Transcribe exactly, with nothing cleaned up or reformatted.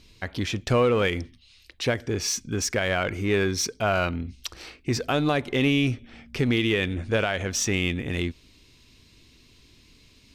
You should totally check this this guy out. He is um, he's unlike any comedian that I have seen in a